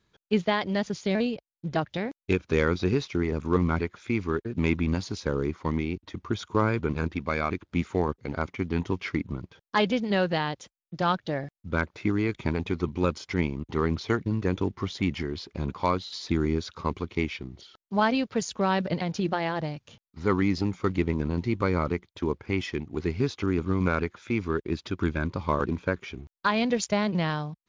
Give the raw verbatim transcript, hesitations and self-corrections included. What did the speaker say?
Is that necessary, doctor? If there's a history of rheumatic fever, it may be necessary for me to prescribe an antibiotic before and after dental treatment. I didn't know that, doctor. Bacteria can enter the bloodstream during certain dental procedures and cause serious complications. Why do you prescribe an antibiotic? The reason for giving an antibiotic to a patient with a history of rheumatic fever is to prevent a heart infection. I understand now.